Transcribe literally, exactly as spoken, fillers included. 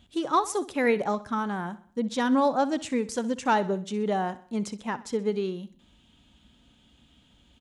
He also carried Elkanah, the general of the troops of the tribe of Judah, into captivity.